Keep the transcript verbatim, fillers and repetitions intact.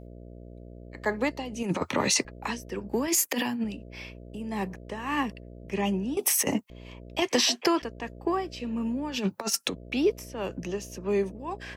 Как бы это один вопросик. А с другой стороны, иногда границы — это что-то такое, чем мы можем поступиться для своего